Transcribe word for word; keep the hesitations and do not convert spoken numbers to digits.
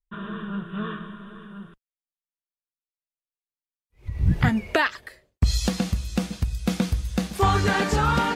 And back. Fortnite.